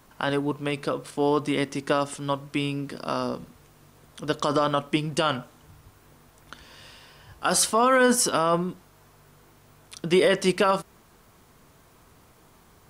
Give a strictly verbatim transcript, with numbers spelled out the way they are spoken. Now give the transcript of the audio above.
and it would make up for the i'tikaf not being, uh, the qada not being done. As far as um, the i'tikaf